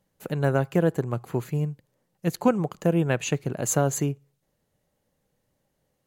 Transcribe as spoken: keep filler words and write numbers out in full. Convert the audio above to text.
فإن ذاكرة المكفوفين تكون مقترنة بشكل أساسي